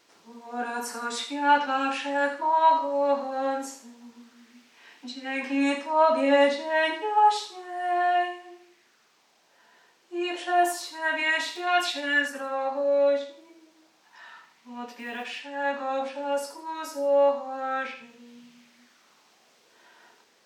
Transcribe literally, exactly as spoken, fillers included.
Twórco światła wszechmogący, dzięki Tobie dzień jaśnieje i przez Ciebie świat się zrodzi. Od pierwszego brzasku zorzy